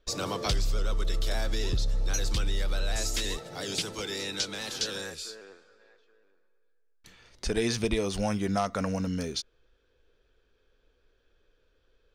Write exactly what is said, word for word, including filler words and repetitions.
Now my pockets filled up with the cabbage. Now this money everlasting. I used to put it in a mattress. Today's video is one you're not going to want to miss.